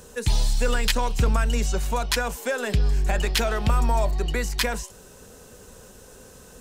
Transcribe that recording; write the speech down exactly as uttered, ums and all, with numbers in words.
Still ain't talked to my niece, a fucked up feeling. Had to cut her mama off, the bitch kept